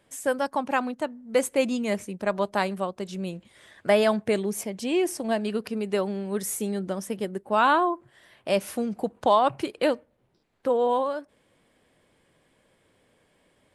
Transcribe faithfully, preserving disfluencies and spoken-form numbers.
começando a comprar muita besteirinha, assim, pra botar em volta de mim. Daí é um pelúcia disso, um amigo que me deu um ursinho, não sei o que do qual, é Funko Pop. Eu tô.